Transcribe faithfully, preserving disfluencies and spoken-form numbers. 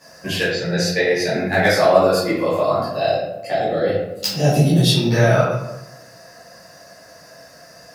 in this space, and I guess all of those people fall into that category. Yeah, I think you mentioned uh,